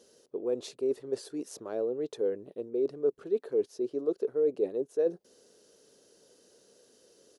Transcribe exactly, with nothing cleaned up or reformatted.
But when she gave him a sweet smile in return, and made him a pretty curtsy, he looked at her again and said,